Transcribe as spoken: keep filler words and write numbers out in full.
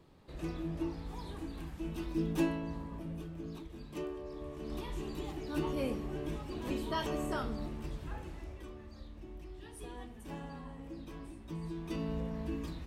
Okay, we start the song.